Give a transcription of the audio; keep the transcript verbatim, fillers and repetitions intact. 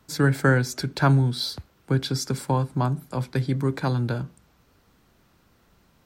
This refers to Tammuz, which is the fourth month of the Hebrew calendar.